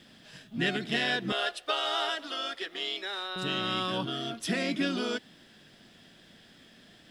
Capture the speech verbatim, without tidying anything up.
Never cared much, but look at me now. Take a look. Take a look.